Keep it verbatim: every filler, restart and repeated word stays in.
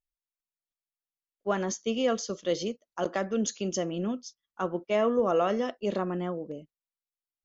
Quan estigui el sofregit, al cap d'uns quinze minuts, aboqueu-lo a l'olla i remeneu-ho bé.